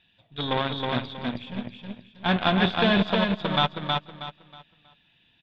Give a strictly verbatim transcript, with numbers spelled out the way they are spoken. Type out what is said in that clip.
the Lorentz transformation and understand some of the mathematics